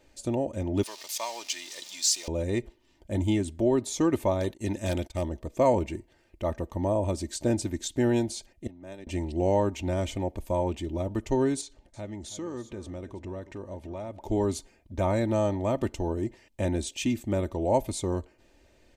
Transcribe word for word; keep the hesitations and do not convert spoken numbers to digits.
intestinal and liver pathology at U C L A, and he is board certified in anatomic pathology. Doctor Kamal has extensive experience in managing large national pathology laboratories, having served as medical director of LabCorp's Dianon Laboratory and as chief medical officer